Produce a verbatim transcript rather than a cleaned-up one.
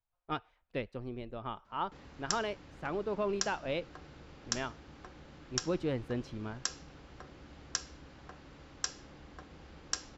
啊，对，中性偏多哈。好，然后呢，散户多空力道，哎，有没有？你不会觉得很神奇吗？